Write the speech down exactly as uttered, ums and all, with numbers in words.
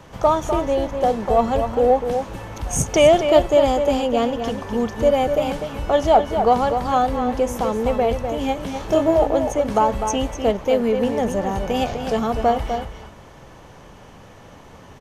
काफ़ी देर तक गौहर को स्टेयर करते रहते हैं, यानी कि घूरते रहते हैं। और जब गौहर खान उनके सामने बैठती हैं तो वो उनसे बातचीत करते हुए भी नज़र आते हैं, जहाँ पर